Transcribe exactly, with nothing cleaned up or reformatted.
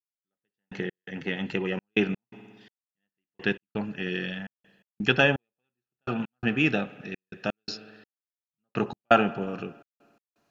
la fecha en que, en que voy a morir, ¿no? Hipotético. Eh, yo también voy a poder disfrutar más mi vida, eh, tal vez no preocuparme por